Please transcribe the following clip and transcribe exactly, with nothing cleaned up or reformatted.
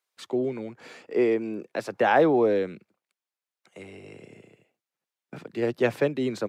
score nogen. Øh, altså, der er jo... Øh, øh, jeg, jeg fandt en, som